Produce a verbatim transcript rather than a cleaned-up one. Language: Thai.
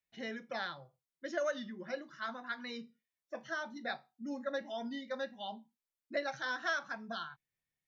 เคหรือเปล่าไม่ใช่ว่าอยู่ๆให้ลูกค้ามาพักในสภาพที่แบบนู่นก็ไม่พร้อมนี่ก็ไม่พร้อมในราคา ห้าพัน บาท